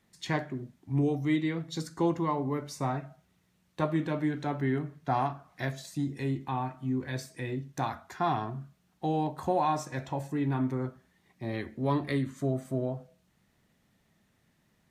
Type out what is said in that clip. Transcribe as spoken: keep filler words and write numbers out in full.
check more video, just go to our website w w w dot f c a r u s a dot com or call us at toll free number uh, one eight four four